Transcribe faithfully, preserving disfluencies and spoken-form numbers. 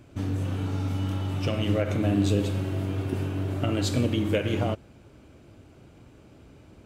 Johnny recommends it, and it's going to be very hard.